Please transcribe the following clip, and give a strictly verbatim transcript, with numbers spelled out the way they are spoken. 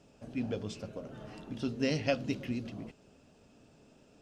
ব্যবস্থা করা, because they have the creativity.